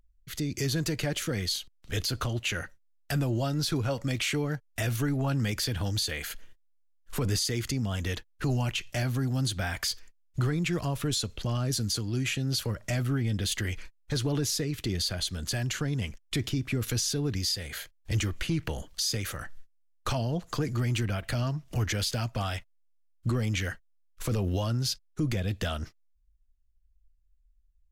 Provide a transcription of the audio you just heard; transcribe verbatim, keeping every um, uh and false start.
Safety isn't a catchphrase, it's a culture. And the ones who help make sure everyone makes it home safe. For the safety-minded who watch everyone's backs, Grainger offers supplies and solutions for every industry, as well as safety assessments and training to keep your facilities safe and your people safer. Call, click Grainger dot com, or just stop by. Grainger, for the ones who get it done.